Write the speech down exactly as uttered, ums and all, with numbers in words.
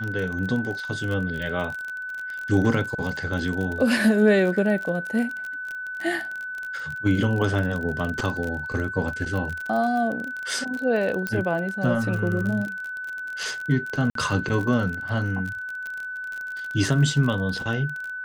근데 운동복 사주면은 얘가 욕을 할 것 같아가지고 왜 욕을 할 것 같아? 뭐 이런 걸 사냐고 많다고 그럴 것 같아서 아, 평소에 옷을 많이 사는 친구구나. 일단 일단 가격은 한 이, 삼십만 원 사이?